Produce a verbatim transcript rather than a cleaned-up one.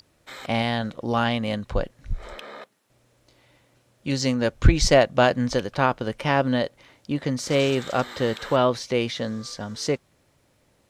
and line input. Using the preset buttons at the top of the cabinet, you can save up to twelve stations, um, six